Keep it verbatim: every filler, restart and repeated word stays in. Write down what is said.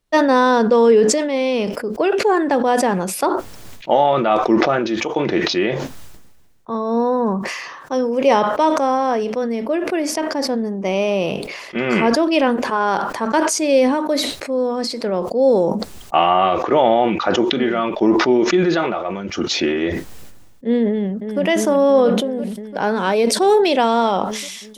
있잖아, 너 요즘에 그 골프 한다고 하지 않았어? 어, 나 골프한 지 조금 됐지. 어, 아니, 우리 아빠가 이번에 골프를 시작하셨는데, 음, 가족이랑 다, 다 같이 하고 싶어 하시더라고. 아, 그럼 응, 가족들이랑 골프 필드장 나가면 좋지. 응, 응. 그래서 좀, 나는 아예 처음이라